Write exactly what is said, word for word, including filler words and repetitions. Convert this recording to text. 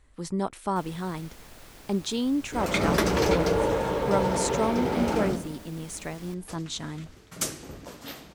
was not far behind, and Jean trudged after the boys, growing strong and rosy in the Australian sunshine.